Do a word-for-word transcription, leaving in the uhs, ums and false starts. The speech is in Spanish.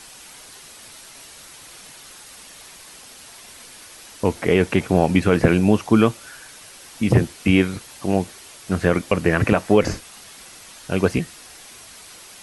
Ok, ok, como visualizar el músculo y sentir como, no sé, ordenar que la fuerza, algo así.